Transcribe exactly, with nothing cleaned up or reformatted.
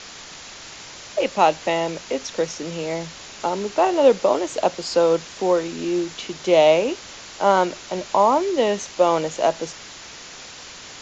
Hey Pod Fam, it's Kristen here. Um, we've got another bonus episode for you today, um, and on this bonus episode,